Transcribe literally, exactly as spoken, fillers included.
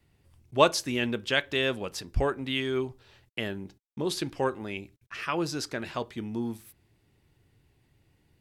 What's the end objective? What's important to you? And most importantly, how is this going to help you move